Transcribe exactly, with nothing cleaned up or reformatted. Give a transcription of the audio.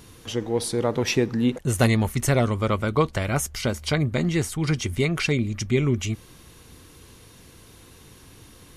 że głosy rad osiedli. Zdaniem oficera rowerowego teraz przestrzeń będzie służyć większej liczbie ludzi.